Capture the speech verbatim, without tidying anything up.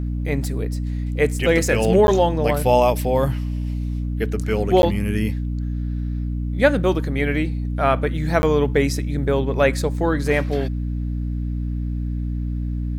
into it. It's like I said, build, it's more along the like line like Fallout four. You have to build a well, community. You have to build a community, uh, but you have a little base that you can build with. Like so, for example.